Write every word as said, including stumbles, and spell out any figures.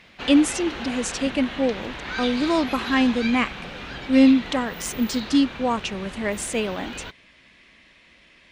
Instant it has taken hold, a little behind the neck, Rin darts into deep water with her assailant.